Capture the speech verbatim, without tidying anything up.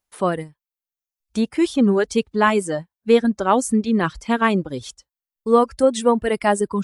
fora. Die Küchenuhr tickt leise, während draußen die Nacht hereinbricht. Logo todos vão para casa com